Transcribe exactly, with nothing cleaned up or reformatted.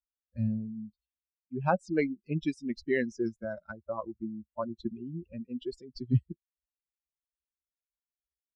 And you had some interesting experiences that I thought would be funny to me and interesting to you.